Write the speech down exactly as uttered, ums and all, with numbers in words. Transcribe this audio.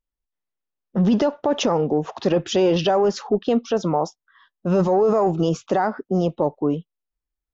Widok pociągów, które przejeżdżały z hukiem przez most, wywoływał w niej strach i niepokój.